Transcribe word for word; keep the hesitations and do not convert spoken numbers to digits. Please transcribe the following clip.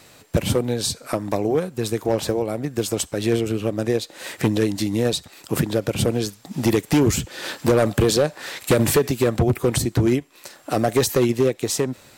persones amb vàlua des de qualsevol àmbit, des dels pagesos i ramaders fins a enginyers o fins a persones directius de l'empresa que han fet i que han pogut constituir amb aquesta idea que sempre